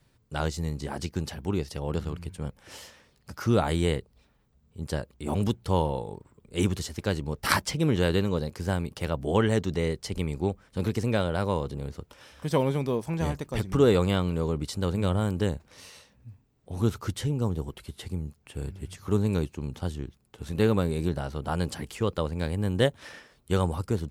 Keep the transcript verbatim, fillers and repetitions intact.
낳으시는지 아직은 잘 모르겠어요. 제가 어려서 그렇겠지만 그 아이의 진짜 영부터 A부터 Z까지 뭐 다 책임을 져야 되는 거잖아요. 그 사람이 걔가 뭘 해도 내 책임이고 저는 그렇게 생각을 하거든요. 그래서 그렇죠. 어느 정도 성장할 네, 때까지 백 퍼센트의 영향력을 미친다고 생각을 하는데 어 그래서 그 책임감을 내가 어떻게 책임져야 되지? 그런 생각이 좀 사실 들었어요. 내가 만약 얘기를 낳아서 나는 잘 키웠다고 생각했는데 얘가 뭐 학교에서